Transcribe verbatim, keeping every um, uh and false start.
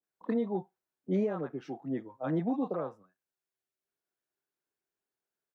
книгу, и я напишу книгу. Они будут разные?